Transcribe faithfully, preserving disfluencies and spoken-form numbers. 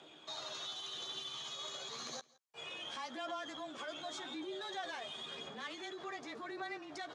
হায়দ্রাবাদ এবং ভারতবর্ষের বিভিন্ন জায়গায় নারীদের উপরে যে পরিমাণে নির্যাতন